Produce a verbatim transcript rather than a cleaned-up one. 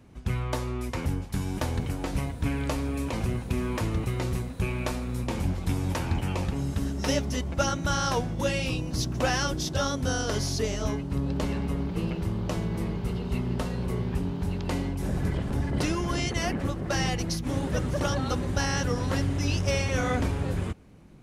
Lifted by my wings, crouched on the sill, doing acrobatics, moving from the matter in the air.